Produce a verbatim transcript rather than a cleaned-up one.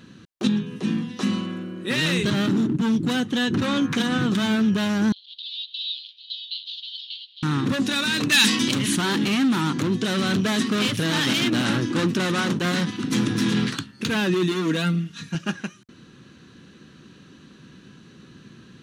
Ei! un punt quatre contrabanda. Contrabanda! F M, contrabanda, contrabanda, contrabanda. Ràdio Lliure.